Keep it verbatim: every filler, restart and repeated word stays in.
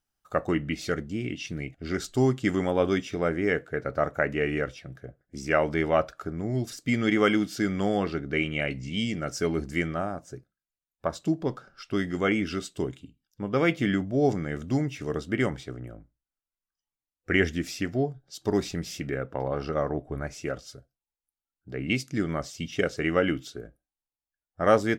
Какой бессердечный, жестокий вы молодой человек, этот Аркадий Аверченко. Взял да и воткнул в спину революции ножик, да и не один, а целых двенадцать. Поступок, что и говори, жестокий. Но давайте любовно и вдумчиво разберемся в нем. Прежде всего, спросим себя, положа руку на сердце. Да есть ли у нас сейчас революция? Разве